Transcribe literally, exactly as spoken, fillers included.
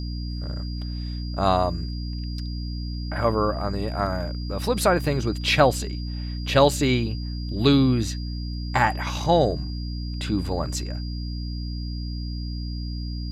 Uh, um, however, on the uh, the flip side of things with Chelsea, Chelsea lose at home to Valencia.